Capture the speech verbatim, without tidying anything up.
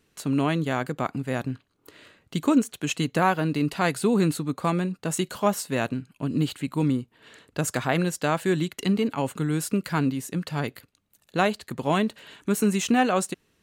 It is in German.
zum neuen Jahr gebacken werden. Die Kunst besteht darin, den Teig so hinzubekommen, dass sie kross werden und nicht wie Gummi. Das Geheimnis dafür liegt in den aufgelösten Kandis im Teig. Leicht gebräunt müssen sie schnell aus dem